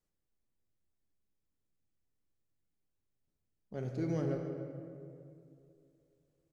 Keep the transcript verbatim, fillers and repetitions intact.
Bueno, estuvimos en la,